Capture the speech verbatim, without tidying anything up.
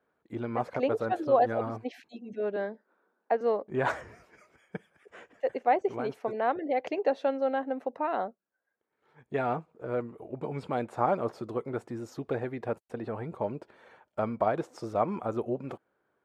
Elon Das Musk hat bei klingt seinen schon so, Firmen als ob es ja nicht fliegen würde. Also, Ja. ich weiß Du ich nicht, meinst vom Namen her klingt das schon so nach einem Fauxpas. Ja, ähm, um um es mal in Zahlen auszudrücken, dass dieses Super Heavy tatsächlich auch hinkommt. Ähm, beides zusammen, also obendrauf